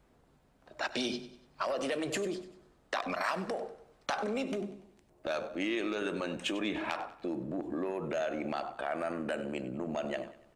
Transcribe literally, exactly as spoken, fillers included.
Tetapi awak tidak mencuri, tak merampok, tak menipu. Tapi lo mencuri hak tubuh lo dari makanan dan minuman yang